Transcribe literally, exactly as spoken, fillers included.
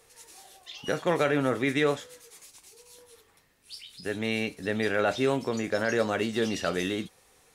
Ya os colgaré unos vídeos de mi, de mi relación con mi canario amarillo y mi Isabelita.